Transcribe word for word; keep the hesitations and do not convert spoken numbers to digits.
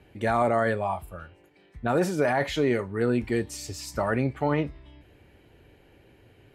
Galladari Law Firm. Now this is actually a really good starting point